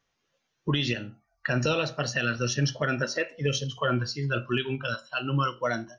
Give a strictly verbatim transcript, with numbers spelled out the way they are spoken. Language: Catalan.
Origen: cantó de les parcel·les dos-cents quaranta-set i dos-cents quaranta-sis del polígon cadastral número quaranta.